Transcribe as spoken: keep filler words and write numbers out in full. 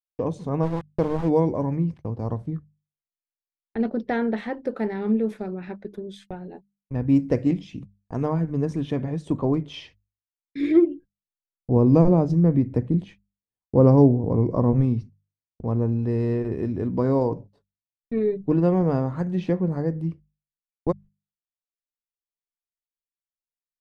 اصلا انا بفكر اروح ورا القراميط لو تعرفيه. انا كنت عند حد وكان عامله فما حبيتهوش فعلا. ما بيتاكلش. انا واحد من الناس اللي شايف بحسه كاوتش. والله العظيم ما بيتاكلش. ولا هو ولا القراميط ولا ال- ال- البياض. مم. كل ده ما ما حدش ياكل الحاجات دي.